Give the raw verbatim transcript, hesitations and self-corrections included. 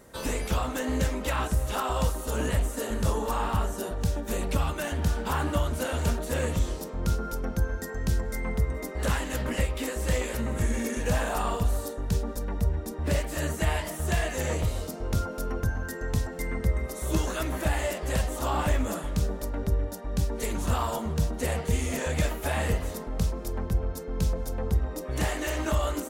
Willkommen im Gasthaus, zuletzt in Oase. Willkommen an unserem Tisch. Deine Blicke sehen müde aus. Bitte setze dich. Such im Feld der Träume den Traum, der dir gefällt. Denn in uns